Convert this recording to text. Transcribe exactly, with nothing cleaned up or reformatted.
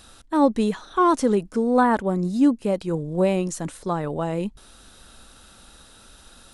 I'll be heartily glad when you get your wings and fly away.